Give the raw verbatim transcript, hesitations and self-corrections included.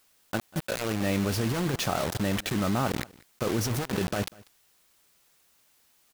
Another early name was a younger child named Kumamari, but was avoided by